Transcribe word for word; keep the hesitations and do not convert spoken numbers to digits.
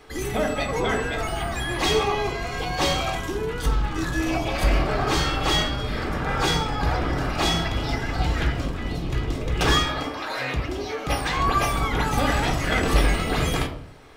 Perfect, perfect.